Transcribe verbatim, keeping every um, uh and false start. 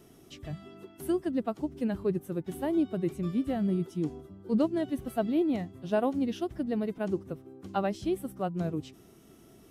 Ссылка для покупки находится в описании под этим видео на YouTube. Удобное приспособление, жаровня-решетка для морепродуктов, овощей со складной ручкой.